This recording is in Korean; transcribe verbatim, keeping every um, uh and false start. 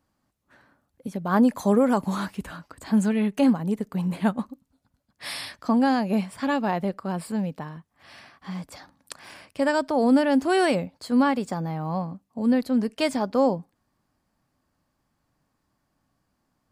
이제 많이 걸으라고 하기도 하고 잔소리를 꽤 많이 듣고 있네요. 건강하게 살아봐야 될 것 같습니다. 아, 참. 게다가 또 오늘은 토요일, 주말이잖아요. 오늘 좀 늦게 자도